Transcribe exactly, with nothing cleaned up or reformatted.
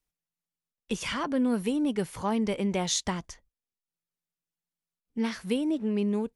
Ich habe nur wenige Freunde in der Stadt. Nach wenigen Minuten